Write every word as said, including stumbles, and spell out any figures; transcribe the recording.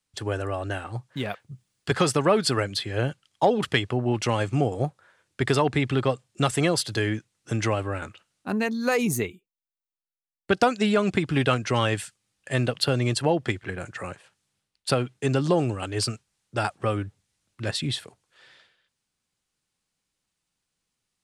to where there are now. Yeah. Because the roads are emptier, old people will drive more because old people have got nothing else to do than drive around. And they're lazy. But don't the young people who don't drive end up turning into old people who don't drive? So in the long run, isn't that road less useful?